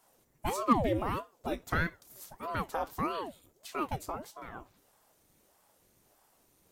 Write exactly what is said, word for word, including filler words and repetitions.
This is gonna be my like top, my top three Trinket songs now.